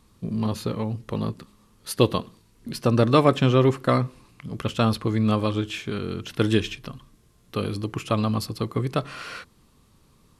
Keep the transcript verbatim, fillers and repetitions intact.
masę o ponad sto ton. Standardowa ciężarówka, upraszczając, powinna ważyć czterdzieści ton. To jest dopuszczalna masa całkowita.